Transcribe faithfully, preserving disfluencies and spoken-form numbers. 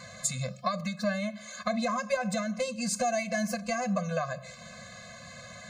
ठीक है, आप देख रहे हैं। अब यहाँ पे आप जानते हैं कि इसका राइट आंसर क्या है, बंगला है।